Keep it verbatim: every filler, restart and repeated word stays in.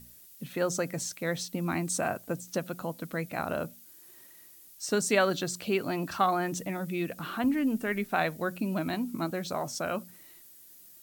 It feels like a scarcity mindset that's difficult to break out of. Sociologist Caitlin Collins interviewed one hundred thirty-five working women, mothers also,